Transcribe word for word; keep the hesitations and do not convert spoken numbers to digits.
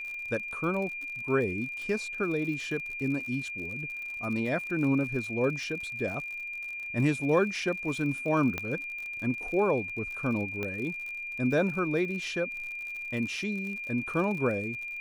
that Colonel Grey kissed her ladyship in the Eastwood on the afternoon of his lordship's death, and his lordship was informed of it, and quarrelled with Colonel Grey, and then her ladyship and she and Colonel Grey